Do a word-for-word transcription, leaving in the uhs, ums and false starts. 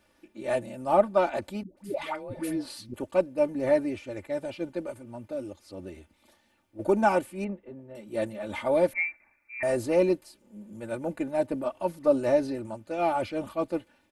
يعني النهارده اكيد في حوافز تقدم لهذه الشركات عشان تبقى في المنطقه الاقتصاديه، وكنا عارفين ان يعني الحوافز ما زالت من الممكن انها تبقى افضل لهذه المنطقه عشان خاطر